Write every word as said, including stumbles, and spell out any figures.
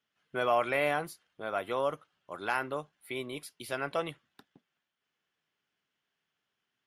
Nueva Orleans, Nueva York, Orlando, Phoenix y San Antonio.